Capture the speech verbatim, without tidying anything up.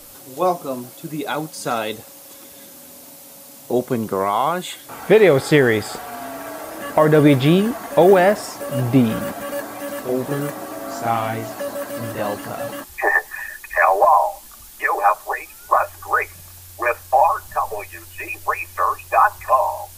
Welcome to the outside open garage video series R W G O S D oversized Delta. Hello, you have reached Russ Green with R W G Racers dot com.